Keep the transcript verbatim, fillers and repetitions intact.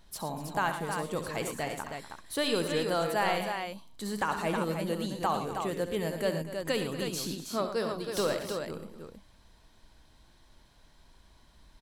从大学的时候就开始在打，所以有觉得在就是打排球的那个力道，有觉得变得更更有力气，更有力气，对对对。